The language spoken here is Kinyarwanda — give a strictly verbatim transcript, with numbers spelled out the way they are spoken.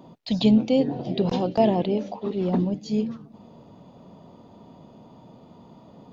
tugende duhagarare kuri uriya mugi